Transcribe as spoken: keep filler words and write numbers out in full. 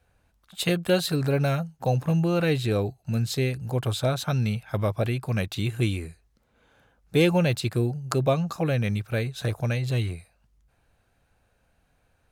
सेव द चिल्ड्रेनआ गंफ्रोमबो रायजोआव मोनसे गथ'सा साननि हाबाफारि गनायथि होयो। बे गनायथिखौ गोबां खावलायनायनिफ्राय सायख'नाय जायो।